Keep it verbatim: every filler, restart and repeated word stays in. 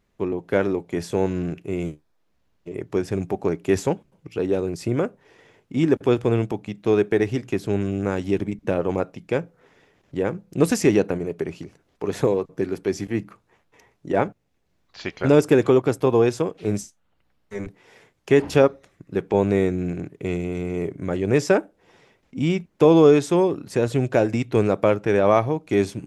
colocar lo que son, eh, eh, puede ser un poco de queso rallado encima y le puedes poner un poquito de perejil, que es una hierbita aromática, ¿ya? No sé si allá también hay perejil, por eso te lo especifico, ¿ya? Sí, Una claro. vez que le colocas todo eso, en, en ketchup le ponen eh, mayonesa y todo eso se hace un caldito en la parte de abajo que es